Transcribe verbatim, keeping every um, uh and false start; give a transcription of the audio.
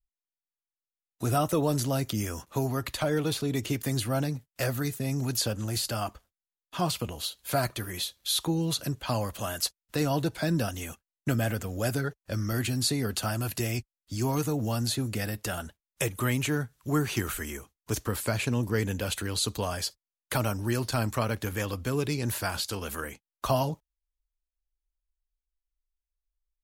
Without the ones like you, who work tirelessly to keep things running, everything would suddenly stop. Hospitals, factories, schools, and power plants, they all depend on you. No matter the weather, emergency, or time of day, you're the ones who get it done. At Grainger, we're here for you with professional-grade industrial supplies. Count on real-time product availability and fast delivery. Call